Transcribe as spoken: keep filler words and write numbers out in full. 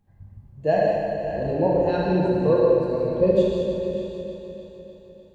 Deck, and then what would happen if the boat was going to pitch?